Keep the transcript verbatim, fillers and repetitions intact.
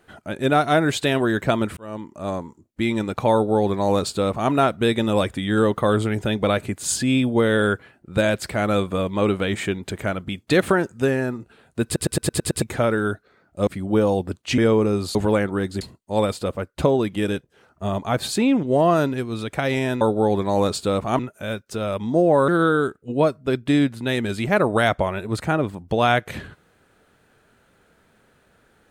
and I, I understand where you're coming from, um, being in the car world and all that stuff. I'm not big into like the Euro cars or anything, but I could see where that's kind of a motivation to kind of be different than the cutter, if you will, the Toyotas, Overland rigs, all that stuff. I totally get it. Um, I've seen one, it was a Cayenne Car World and all that stuff. I'm at uh, more sure what the dude's name is. He had a wrap on it. It was kind of black.